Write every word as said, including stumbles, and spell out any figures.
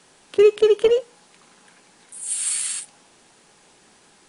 キリキリキリ。